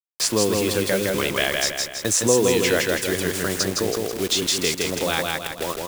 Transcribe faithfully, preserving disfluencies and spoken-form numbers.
Slowly he took out his money bags, and slowly attracted three hundred francs in gold, which he staked on the black.